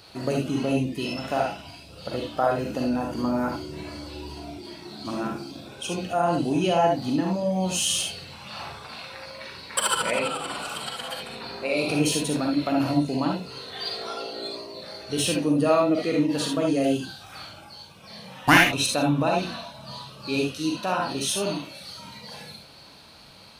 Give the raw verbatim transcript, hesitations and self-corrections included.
twenty twenty maka palit-palitan natin mga mga sudan, buyad, ginamos. Okay. Eh kalisod sa mga panahon ko man. Lisod kung jaw na pirmita sa bayay. Standby. Kaya kita lisod.